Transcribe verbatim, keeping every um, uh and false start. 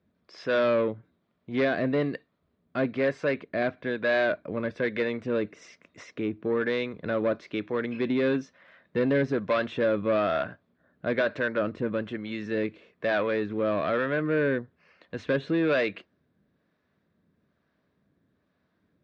So, yeah, and then I guess like after that, when I started getting to like skateboarding and I watched skateboarding videos, then there's a bunch of uh I got turned on to a bunch of music that way as well. I remember especially like